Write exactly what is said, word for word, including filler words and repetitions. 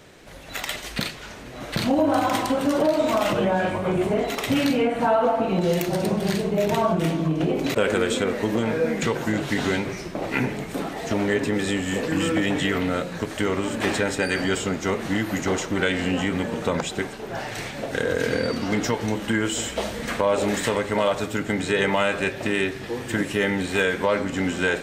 Muğla Futbol Üniversitesi Türkiye Sağlık Bilimleri Fakültesi Dekan Vekiliyiz. Arkadaşlar bugün çok büyük bir gün. Cumhuriyetimizin yüz birinci yılını kutluyoruz. Geçen sene de biliyorsunuz büyük bir coşkuyla yüzüncü yılını kutlamıştık. Bugün çok mutluyuz. Bazı Mustafa Kemal Atatürk'ün bize emanet ettiği Türkiye'mize, var gücümüzle